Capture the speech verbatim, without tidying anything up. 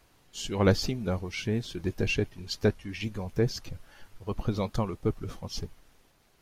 Sur la cime d'un rocher se détachait une statue gigantesque représentant le peuple français.